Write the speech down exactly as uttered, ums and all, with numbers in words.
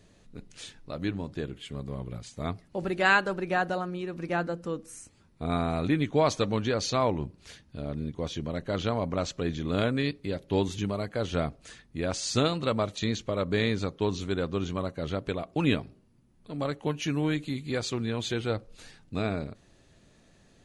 Lamir Monteiro que te mandou um abraço, tá? Obrigada, obrigada, Lamir, obrigada a todos. A Aline Costa, bom dia, Saulo. A Aline Costa de Maracajá, um abraço para a Edilane e a todos de Maracajá. E a Sandra Martins, parabéns a todos os vereadores de Maracajá pela união. Tomara que continue, que, que essa união seja, né,